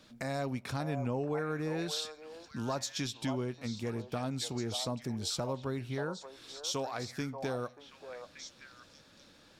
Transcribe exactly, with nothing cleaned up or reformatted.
eh, we kind of know where it is. Let's just do it and get it done so we have something to celebrate here. So I think they're